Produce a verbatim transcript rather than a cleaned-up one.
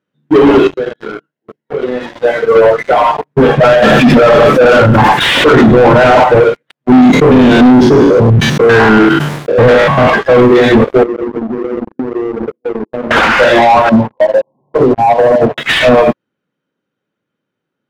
illustrator put in that our shop went back and uh, pretty worn out, but we put in a new system for they had to punch a code in before they would do it, before they would turn anything on, put a model. Um,